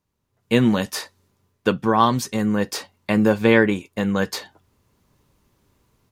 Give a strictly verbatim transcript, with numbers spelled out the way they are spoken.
Inlet, the Brahms Inlet and the Verdi Inlet.